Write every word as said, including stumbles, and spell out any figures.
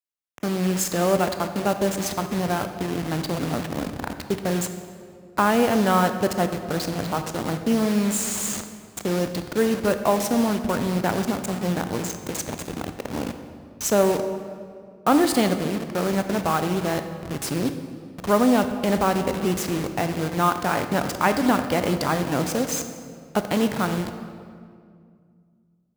for me still about talking about this is talking about the mental and emotional impact, because I am not the type of person that talks about my feelings to a degree, but also more importantly, that was not something that was discussed in my family. So understandably, growing up in a body that hates you, growing up in a body that hates you and you're not diagnosed. I did not get a diagnosis of any kind